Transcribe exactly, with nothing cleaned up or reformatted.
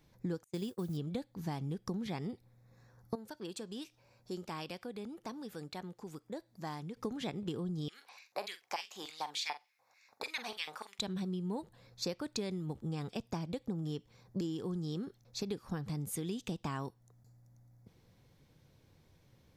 luật xử lý ô nhiễm đất và nước cống rãnh. Ông phát biểu cho biết, hiện tại đã có đến tám mươi phần trăm khu vực đất và nước cống rãnh bị ô nhiễm đã được cải thiện làm sạch. Đến năm hai không hai mốt, sẽ có trên một nghìn hectare đất nông nghiệp bị ô nhiễm sẽ được hoàn thành xử lý cải tạo.